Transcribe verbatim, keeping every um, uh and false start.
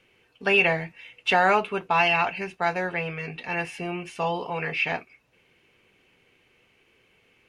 Later, Gerald would buy out his brother Raymond and assume sole ownership.